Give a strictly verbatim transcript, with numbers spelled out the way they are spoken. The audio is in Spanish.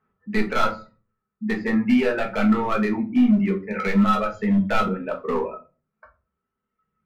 Detrás descendía la canoa de un indio que remaba sentado en la proa.